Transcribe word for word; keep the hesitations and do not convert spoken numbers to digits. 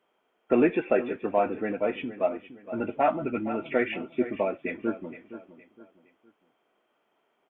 The legislature provided renovation funds, and the Department of Administration supervised the improvements.